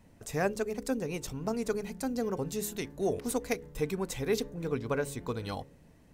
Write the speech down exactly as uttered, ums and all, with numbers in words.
제한적인 핵전쟁이 전방위적인 핵전쟁으로 번질 수도 있고 후속 핵, 대규모 재래식 공격을 유발할 수 있거든요.